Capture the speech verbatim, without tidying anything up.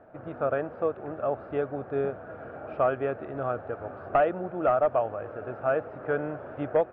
Die Differenz hat und auch sehr gute Schallwerte innerhalb der Box. Bei modularer Bauweise. Das heißt, Sie können die Box